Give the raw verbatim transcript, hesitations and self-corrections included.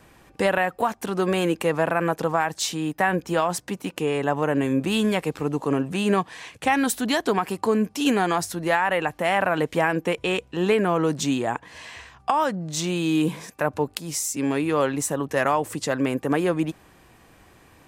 Per quattro domeniche verranno a trovarci tanti ospiti che lavorano in vigna, che producono il vino, che hanno studiato ma che continuano a studiare la terra, le piante e l'enologia. Oggi, tra pochissimo, io li saluterò ufficialmente, ma io vi dico